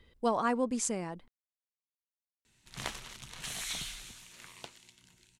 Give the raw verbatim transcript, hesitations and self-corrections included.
Well, I will be sad.